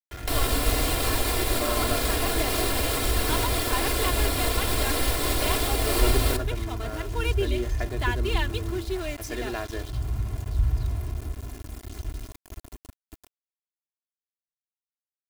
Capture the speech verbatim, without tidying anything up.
সমাধান করে দিলে তাতে আমি খুশি হয়েছিলাম।